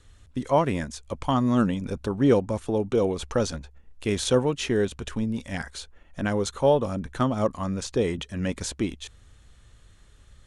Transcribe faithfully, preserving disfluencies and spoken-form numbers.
The audience, upon learning that the real Buffalo Bill was present, gave several cheers between the acts, and I was called on to come out on the stage and make a speech.